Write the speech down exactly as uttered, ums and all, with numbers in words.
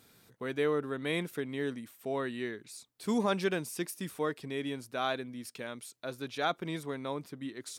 where they would remain for nearly four years. two hundred sixty-four Canadians died in these camps, as the Japanese were known to be extremely